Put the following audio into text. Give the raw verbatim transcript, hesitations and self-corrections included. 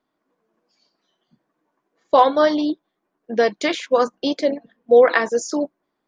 Formerly, the dish was eaten more as a soup.